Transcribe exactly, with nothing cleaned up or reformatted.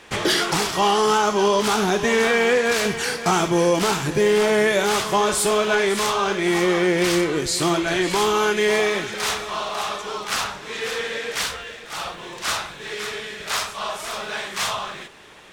أخا أبو مهدي أبو مهدي أخا سليماني سليماني